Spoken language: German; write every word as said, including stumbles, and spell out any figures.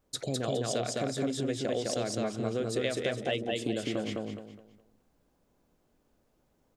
Keine Aussage. Kannst du nicht so welche Aussagen machen. Man sollte eher auf deinen eigenen Fehler schauen.